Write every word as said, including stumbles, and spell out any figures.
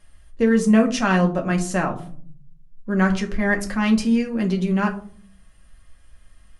There is no child but myself. Were not your parents kind to you, and did you not